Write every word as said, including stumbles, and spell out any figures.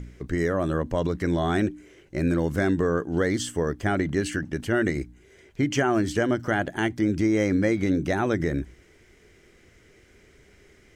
appear on the Republican line in the November race for county district attorney. He challenged Democrat acting D A Megan Galligan